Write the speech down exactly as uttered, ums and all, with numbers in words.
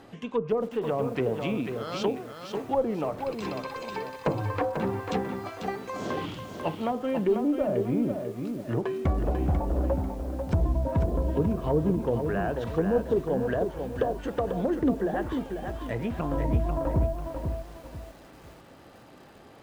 इसी को जड़ से जानते हैं जी, सो वरी नॉट। अपना तो ये डेली का है जी। लो वही housing complex, commercial complex, top से टॉप मल्टीप्लेक्स है जी।